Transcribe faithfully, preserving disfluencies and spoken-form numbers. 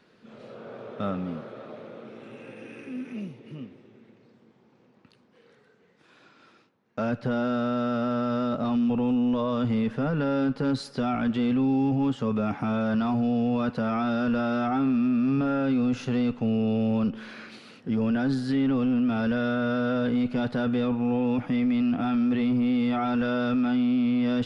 آمين. أتى أمر الله فلا تستعجلوه سبحانه وتعالى عما يشركون ينزل الملائكة بالروح من أمره على من